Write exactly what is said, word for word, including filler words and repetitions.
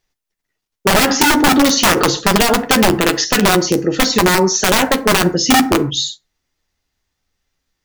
La màxima puntuació que es podrà obtenir per experiència professional serà de quaranta-cinc punts.